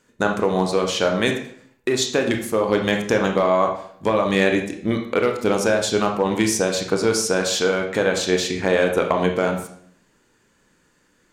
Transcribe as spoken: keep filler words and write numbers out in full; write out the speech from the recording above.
nem promózol semmit, és tegyük fel, hogy még tényleg a valamiért rögtön az első napon visszaesik az összes keresési helyed, amiben